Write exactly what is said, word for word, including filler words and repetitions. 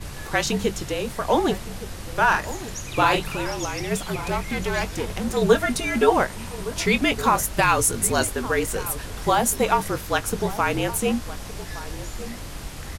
Impression kit today for only five. Buy clear aligners are doctor directed and delivered to your door. Treatment costs thousands less than braces. Plus, they offer flexible financing